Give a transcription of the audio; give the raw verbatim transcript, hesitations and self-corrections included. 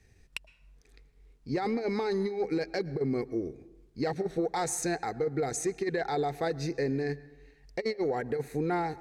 Yame manyo le egbe me o, yaƒoƒo asẽ abe blaasieke ɖe alafa dzi ene, eye wòaɖe fu na